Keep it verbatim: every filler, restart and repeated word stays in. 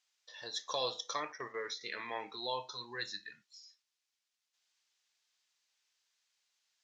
has caused controversy among local residents.